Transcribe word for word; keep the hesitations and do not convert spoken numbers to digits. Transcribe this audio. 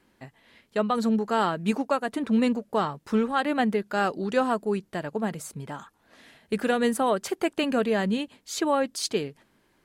연방정부가 미국과 같은 동맹국과 불화를 만들까 우려하고 있다라고 말했습니다. 그러면서 채택된 결의안이 시월 칠일